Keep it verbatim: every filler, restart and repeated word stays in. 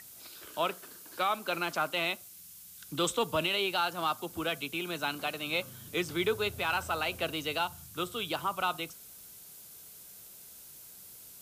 और काम करना चाहते हैं। दोस्तों बने रहिएगा, आज हम आपको पूरा डिटेल में जानकारी देंगे। इस वीडियो को एक प्यारा सा लाइक कर दीजिएगा। दोस्तों यहाँ पर आप देख